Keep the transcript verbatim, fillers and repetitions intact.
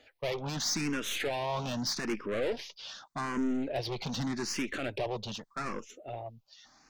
right? We've seen a strong and steady growth um, as we continue to see kind of double-digit growth. Um,